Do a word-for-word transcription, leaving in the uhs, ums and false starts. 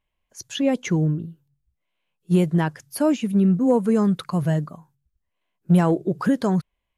z przyjaciółmi. Jednak coś w nim było wyjątkowego. Miał ukrytą